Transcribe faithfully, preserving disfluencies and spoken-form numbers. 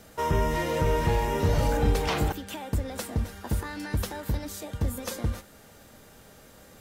If you care to listen, I find myself in a shit position.